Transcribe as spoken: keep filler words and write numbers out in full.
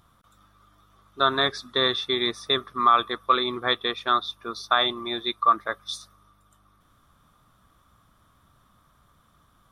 The next day she received multiple invitations to sign music contracts.